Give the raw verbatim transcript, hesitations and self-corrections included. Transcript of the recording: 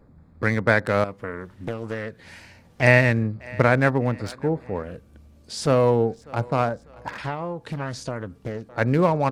bring it back up or build it. And but I never went to school for it. So I thought, how can I start a bit? I knew I wanted